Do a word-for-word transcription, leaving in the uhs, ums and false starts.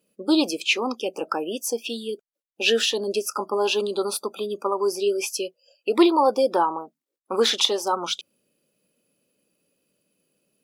Были девчонки от раковицы Фии, жившие на детском положении до наступления половой зрелости, и были молодые дамы, вышедшие замуж